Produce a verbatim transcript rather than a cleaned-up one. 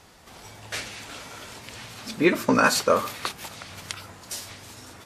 It's a beautiful nest though.